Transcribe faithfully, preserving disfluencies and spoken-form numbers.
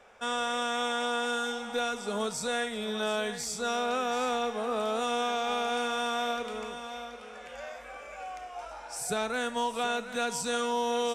از حسینش سبر سر مقدس او